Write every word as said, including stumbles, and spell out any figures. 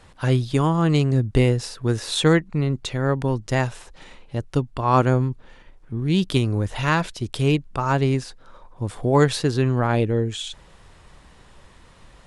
a yawning abyss with certain and terrible death at the bottom, reeking with half-decayed bodies of horses and riders.